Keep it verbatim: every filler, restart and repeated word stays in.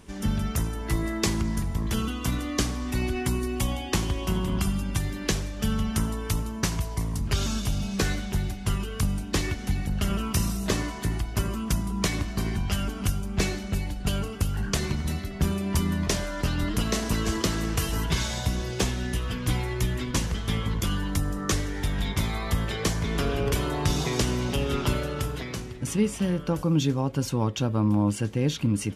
Svi se tokom života suočavamo sa teškim situacijama